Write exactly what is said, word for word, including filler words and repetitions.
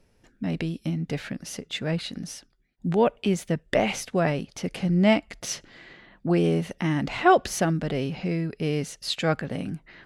maybe in different situations. What is the best way to connect with and help somebody who is struggling